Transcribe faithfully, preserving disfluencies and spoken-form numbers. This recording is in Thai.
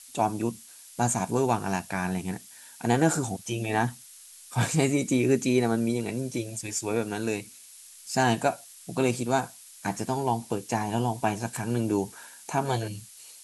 จอมยุทธ ปราสาทเวอร์วังอลังการ อะไรอย่างงั้นน่ะ อันนั้นน่ะคือของจริงเลยนะ เขา ใช้ ซี จี คือจีนน่ะมันมีอย่างงั้นจริง ๆ สวย ๆ แบบนั้นเลย ใช่ ก็ ผมก็เลยคิดว่า อาจจะต้องลองเปิดใจ แล้วลองไปสักครั้งหนึ่งดู ถ้ามัน